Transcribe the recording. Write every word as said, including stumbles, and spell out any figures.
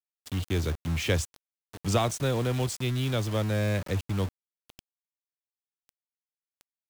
Jich je zatím šest. Vzácné onemocnění nazvané echinokokální